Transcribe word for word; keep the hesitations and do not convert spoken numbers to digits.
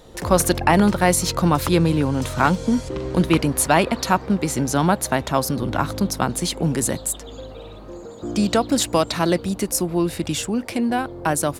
kostet einunddreißig Komma vier Millionen Franken und wird in zwei Etappen bis im Sommer zweitausendachtundzwanzig umgesetzt. Die Doppelsporthalle bietet sowohl für die Schulkinder als auch